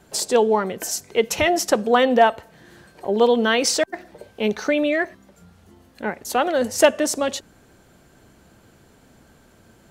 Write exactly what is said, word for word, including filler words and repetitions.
Still warm. It's, it tends to blend up a little nicer and creamier. All right, so I'm going to set this much